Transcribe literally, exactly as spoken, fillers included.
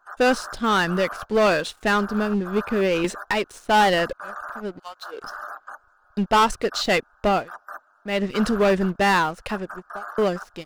First time the explorers found among the Vickery's eight-sided earth-covered lodges a basket-shaped boat made of interwoven boughs covered with buffalo skin.